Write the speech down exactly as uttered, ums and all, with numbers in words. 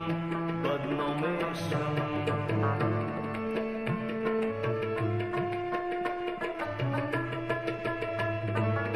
बदनों में संग